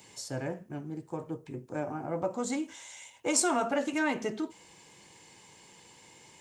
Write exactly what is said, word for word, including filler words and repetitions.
essere, non mi ricordo più, una roba così, e insomma praticamente tutti